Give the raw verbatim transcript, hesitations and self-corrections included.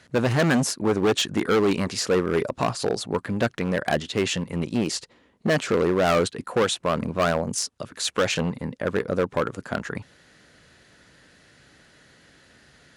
The vehemence with which the early anti-slavery apostles were conducting their agitation in the East naturally roused a corresponding violence of expression in every other part of the country.